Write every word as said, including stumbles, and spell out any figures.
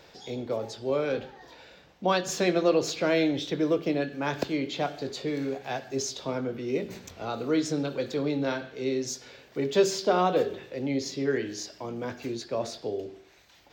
in God's word. Might seem a little strange to be looking at Matthew chapter two at this time of year. Uh, the reason that we're doing that is we've just started a new series on Matthew's Gospel.